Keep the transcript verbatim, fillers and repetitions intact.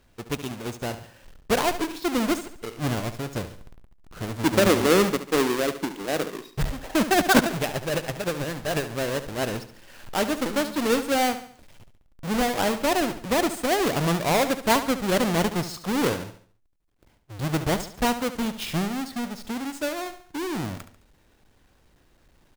we're picking based on. But I'm interested in this, you know, if it's a crazy You better thing. learn before you write these letters. yeah, I better, I better learn better before I write the letters. I guess the question is, uh, you know, I gotta, gotta say, among all the faculty at a medical school, do the best faculty choose who the students are? Hmm.